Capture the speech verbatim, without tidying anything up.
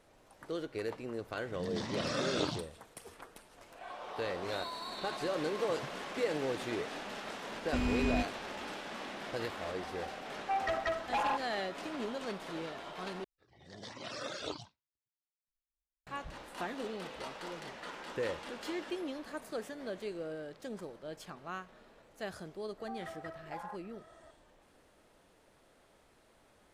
都是给的丁宁反手位比较多一些。对，你看他只要能够变过去，再回来，他就好一些。但现在丁宁的问题，好像他反手用的比较多是吧？对，就其实丁宁他侧身的这个正手的抢挖，在很多的关键时刻他还是会用。